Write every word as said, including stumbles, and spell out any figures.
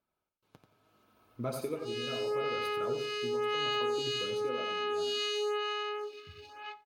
Va ser la primera òpera de Strauss i mostra una forta influència wagneriana.